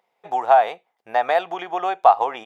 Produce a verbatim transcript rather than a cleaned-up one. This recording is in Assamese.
বুঢ়াই নেমেল বুলিবলৈ পাহৰি